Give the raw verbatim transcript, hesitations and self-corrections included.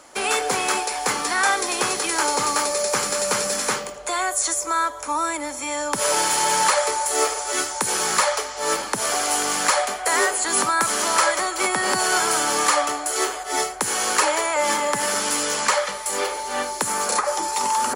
Point of view. That's just my point of view. Yeah.